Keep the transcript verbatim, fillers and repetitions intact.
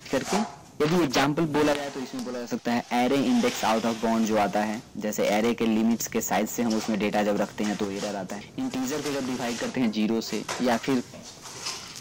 करके। यदि एग्जाम्पल बोला जाए तो इसमें बोला जा सकता है array index out of bound जो आता है, जैसे एरे के लिमिट्स के साइज से हम उसमें डेटा जब रखते हैं तो एरर आता है। इंटीजर को जब डिवाइड करते हैं जीरो से, या फिर